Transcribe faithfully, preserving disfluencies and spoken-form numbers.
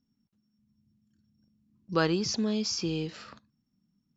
борис моисеев